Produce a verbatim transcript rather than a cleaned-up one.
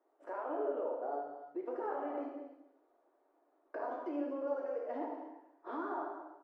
കാണുമല്ലോ, ഇപ്പൊ കാറിലിട്ടി കറക്റ്റ് ഇരുന്നൂറ് നടക്കല്ലേ. ആ